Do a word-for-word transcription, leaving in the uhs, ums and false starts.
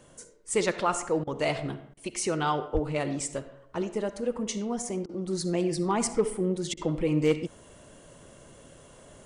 Seja clássica ou moderna, ficcional ou realista, a literatura continua sendo um dos meios mais profundos de compreender e